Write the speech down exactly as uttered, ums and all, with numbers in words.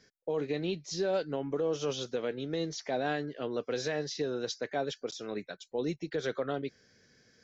Organitza nombrosos esdeveniments cada any amb la presència de destacades personalitats polítiques, econòmiques i socials.